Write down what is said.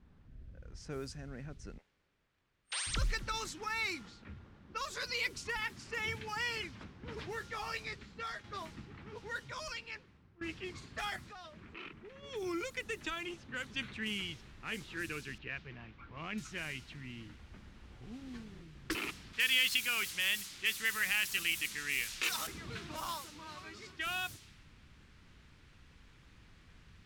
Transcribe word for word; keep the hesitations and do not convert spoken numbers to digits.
So is Henry Hudson. Look at those waves! Those are the exact same waves! We're going in circles! We're going in freaking circles! Ooh, look at the tiny scrubs of trees. I'm sure those are Japanese bonsai trees. Ooh. Steady as she goes, men. This river has to lead to Korea. Oh, you're involved, Mama. Stop!